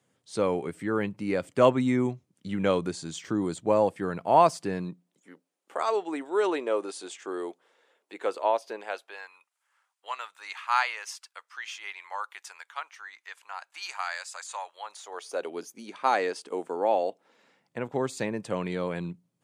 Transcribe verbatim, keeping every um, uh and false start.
So if you're in D F W, you know this is true as well. If you're in Austin, you probably really know this is true because Austin has been one of the highest appreciating markets in the country, if not the highest. I saw one source that it was the highest overall. And of course, San Antonio and